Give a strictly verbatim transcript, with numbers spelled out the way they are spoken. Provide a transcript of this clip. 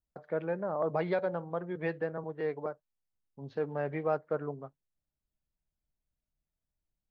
बात कर लेना, और भैया का नंबर भी भेज देना मुझे एक बार, उनसे मैं भी बात कर लूंगा।